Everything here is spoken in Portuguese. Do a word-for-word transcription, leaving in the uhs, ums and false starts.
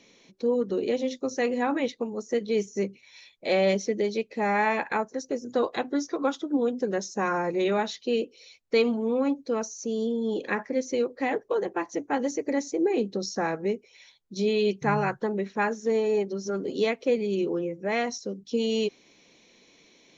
tudo, e a gente consegue realmente, como você disse, eh, se dedicar a outras coisas. Então, é por isso que eu gosto muito dessa área. Eu acho que tem muito, assim, a crescer. Eu quero poder participar desse crescimento, sabe? De estar lá Hum. também fazendo, usando. E é aquele universo que